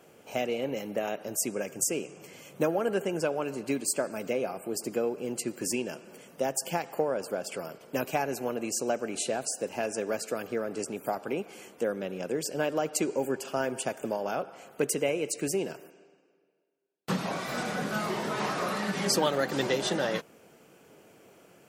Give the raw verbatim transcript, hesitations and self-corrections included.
head in and uh, and see what I can see. Now, one of the things I wanted to do to start my day off was to go into Cuisina. That's Kat Cora's restaurant. Now, Kat is one of these celebrity chefs that has a restaurant here on Disney property. There are many others, and I'd like to, over time, check them all out. But today, it's Cuisina. So on a recommendation, I...